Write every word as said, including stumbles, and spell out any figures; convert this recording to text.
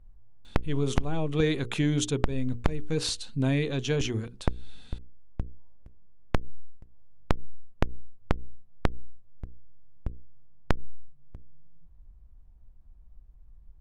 He was loudly accused of being a papist, nay, a Jesuit.